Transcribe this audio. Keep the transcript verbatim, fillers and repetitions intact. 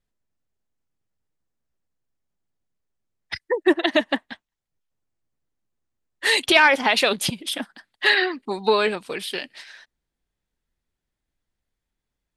第二台手机是吗？不不是不是，